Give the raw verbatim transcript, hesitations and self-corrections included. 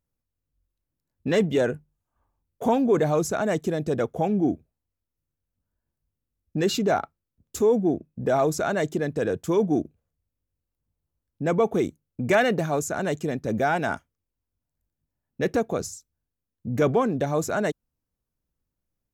Na biyar, Congo da Hausa ana kiranta da Congo. Na shida, Togo da Hausa ana kiranta da Togo. Na bakwai, Ghana da Hausa ana kiranta Ghana. Na takwas, Gabon da Hausa ana